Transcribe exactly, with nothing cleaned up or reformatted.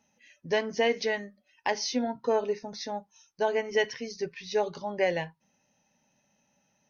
Deng-Zaijun assume encore les fonctions d'organisatrice de plusieurs grands galas.